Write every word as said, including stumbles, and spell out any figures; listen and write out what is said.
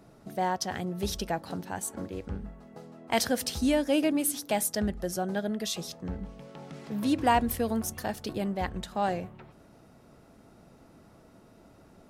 Werte ein wichtiger Kompass im Leben. Er trifft hier regelmäßig Gäste mit besonderen Geschichten. Wie bleiben Führungskräfte ihren Werten treu?